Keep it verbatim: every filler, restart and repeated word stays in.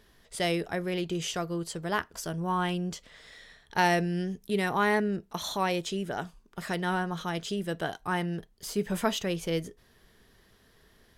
So I really do struggle to relax, unwind. Um, you know, I am a high achiever. Like, I know I'm a high achiever, but I'm super frustrated.